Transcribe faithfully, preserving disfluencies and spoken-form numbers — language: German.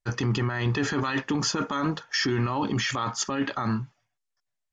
Er gehört dem Gemeindeverwaltungsverband Schönau im Schwarzwald an.